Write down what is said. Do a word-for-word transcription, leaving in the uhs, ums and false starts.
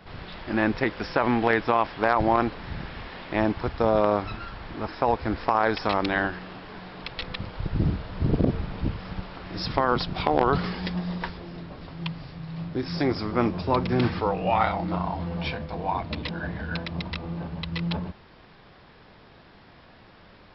and then take the seven blades off of that one and put the, the Falcon fives on there. As far as power, these things have been plugged in for a while now. Check the watt meter here.